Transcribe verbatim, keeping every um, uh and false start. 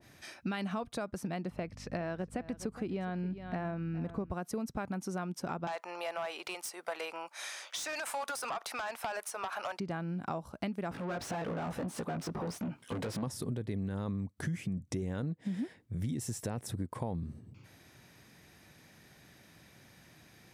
Mein Hauptjob ist im Endeffekt, äh, Rezepte, äh, Rezepte zu kreieren, zu kreieren ähm, mit Kooperationspartnern zusammenzuarbeiten, mir neue Ideen zu überlegen, schöne Fotos im optimalen Falle zu machen und die dann auch entweder auf einer Website oder auf Instagram zu posten. Und das machst du unter dem Namen Küchendern. Mhm. Wie ist es dazu gekommen?